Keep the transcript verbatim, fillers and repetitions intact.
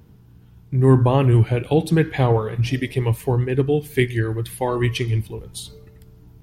Nurbanu had ultimate power and she became a formidable figure with far-reaching influence.